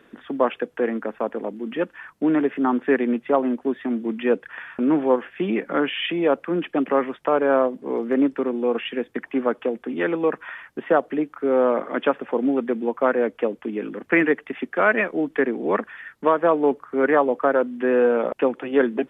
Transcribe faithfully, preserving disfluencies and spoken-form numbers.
sub așteptări încasate la buget. Unele finanțări inițial incluse în buget nu vor fi și atunci pentru ajustarea veniturilor și respectiv a cheltuielilor se aplică această formulă de blocare a cheltuielilor. Prin rectificare, ulterior, va avea loc realocarea de cheltuieli de